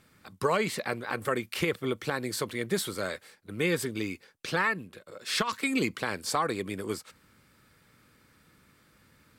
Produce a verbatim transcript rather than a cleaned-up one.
bright and, and very capable of planning something. And this was a, an amazingly planned, shockingly planned, sorry, I mean, it was